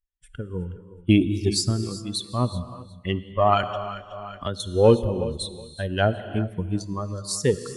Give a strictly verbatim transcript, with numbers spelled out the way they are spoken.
After all, he is the son of his father and bad as Walter was. I loved him for his mother's sake.